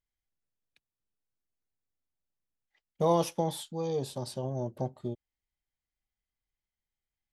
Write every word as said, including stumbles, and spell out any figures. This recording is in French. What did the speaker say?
Non, je pense, ouais, sincèrement, en tant que